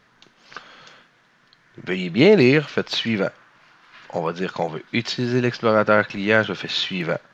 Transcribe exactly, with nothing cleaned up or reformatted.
Veuillez bien lire, faites suivant. On va dire qu'on veut utiliser l'explorateur client, je fais suivant.